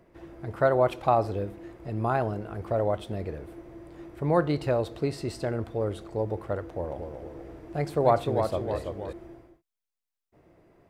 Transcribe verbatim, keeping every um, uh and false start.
on CreditWatch Positive and Mylan on CreditWatch Negative. For more details, please see Standard and Poor's Global Credit Portal. Thanks for watching this update.